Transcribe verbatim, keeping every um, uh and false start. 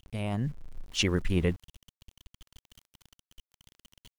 Anne, she repeated.